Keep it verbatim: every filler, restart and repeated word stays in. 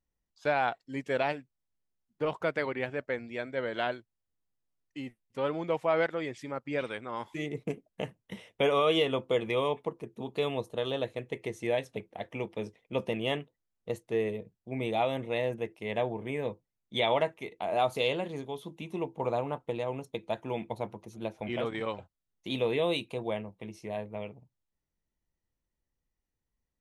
O sea, literal, dos categorías dependían de Belal y todo el mundo fue a verlo y encima pierde. No, Sí. Pero oye, lo perdió porque tuvo que demostrarle a la gente que sí da espectáculo, pues lo tenían este humillado en redes de que era aburrido. Y ahora que, ah, o sea, él arriesgó su título por dar una pelea, un espectáculo, o sea, porque se las y lo compraste. dio. Y lo dio y qué bueno, felicidades, la verdad.